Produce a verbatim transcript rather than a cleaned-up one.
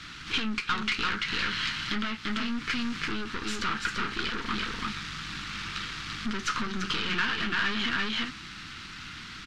pink out here, out here. and I and think, think we will start start the yellow one. That's called Michaela, and I I have